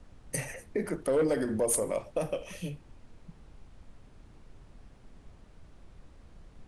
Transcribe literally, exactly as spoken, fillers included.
كنت اقول لك البصلة.